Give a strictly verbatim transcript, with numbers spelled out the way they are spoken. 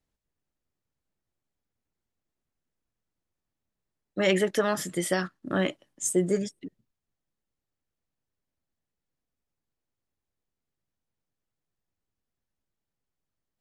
Oui, exactement, c'était ça. Ouais, c'était délicieux.